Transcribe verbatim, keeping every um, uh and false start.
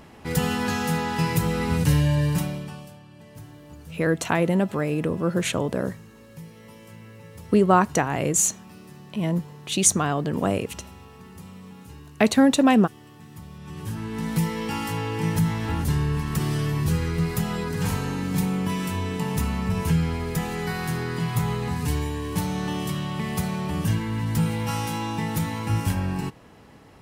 Hair tied in a braid over her shoulder. We locked eyes, and she smiled and waved. I turned to my mom.